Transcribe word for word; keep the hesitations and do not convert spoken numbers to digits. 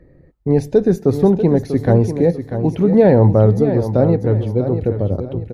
Niestety stosunki meksykańskie utrudniają bardzo dostanie prawdziwego preparatu.